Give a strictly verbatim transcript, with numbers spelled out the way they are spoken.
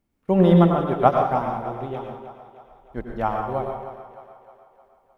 พรุ่งนี้มันวันหยุดราชการหรือยังหยุดยาวด้วย